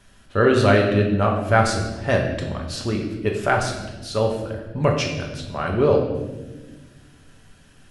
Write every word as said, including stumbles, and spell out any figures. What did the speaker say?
First, I did not fasten the pen to my sleeve. It fastened itself there, much against my will.